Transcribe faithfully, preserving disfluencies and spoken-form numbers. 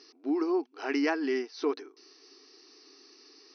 बुढो घडियालले सोध्यो।